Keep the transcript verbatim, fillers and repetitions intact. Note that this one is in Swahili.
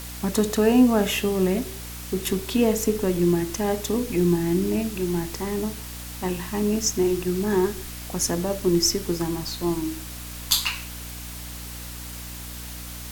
Watoto wengi wa shule huchukia siku ya Jumatatu, Jumanne, Jumatano, Alhamisi na Ijumaa kwa sababu ni siku za masomo.